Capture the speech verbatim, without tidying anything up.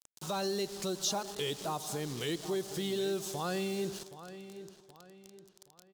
Have a little chat, it have to make we feel fine.